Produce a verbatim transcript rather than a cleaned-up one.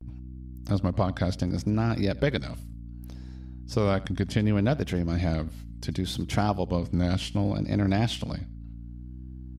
as my podcasting is not yet big enough, so that I can continue another dream I have to do some travel both national and internationally.